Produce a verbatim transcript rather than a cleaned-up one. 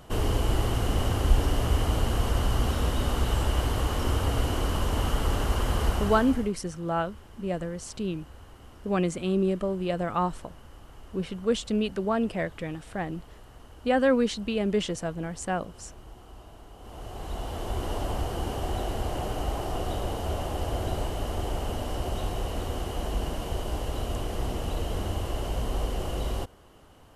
The one produces love, the other esteem. The one is amiable, the other awful. We should wish to meet the one character in a friend, the other we should be ambitious of in ourselves.